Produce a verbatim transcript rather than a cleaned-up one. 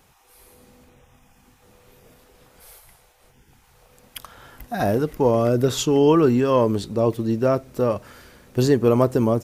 Eh, dopo eh, da solo io mi- da autodidatta, per esempio la matematica.